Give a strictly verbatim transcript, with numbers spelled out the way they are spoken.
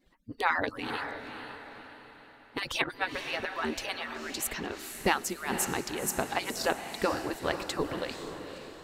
gnarly. And I can't remember the other one. Tanya and I were just kind of bouncing around some ideas, but I ended up going with like totally.